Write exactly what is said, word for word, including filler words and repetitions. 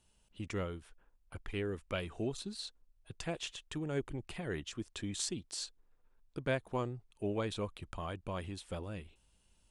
He drove a pair of bay horses attached to an open carriage with two seats, the back one always occupied by his valet.